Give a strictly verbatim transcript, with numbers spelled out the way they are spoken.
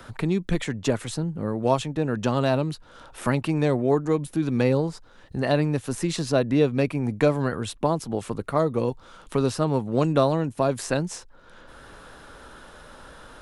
Can you picture Jefferson or Washington or John Adams franking their wardrobes through the mails and adding the facetious idea of making the government responsible for the cargo for the sum of one dollar and five cents?